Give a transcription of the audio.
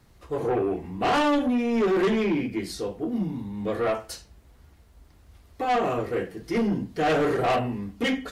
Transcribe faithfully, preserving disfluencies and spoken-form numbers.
Romani rigis obumrat, paret dinteram pictum.